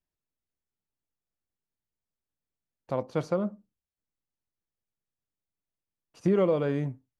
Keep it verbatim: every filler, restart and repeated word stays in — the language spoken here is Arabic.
تلتاشر سنة. كتير ولا قليلين؟